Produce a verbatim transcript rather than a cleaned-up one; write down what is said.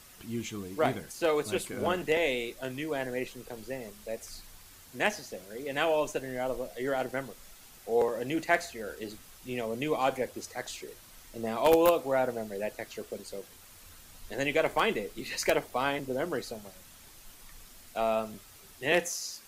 usually right. either. So it's like, just uh, one day a new animation comes in that's necessary, and now all of a sudden you're out of you're out of memory, or a new texture is you know a new object is textured, and now oh look we're out of memory, that texture put us over, and then you got to find it. You just got to find the memory somewhere. Um, and it's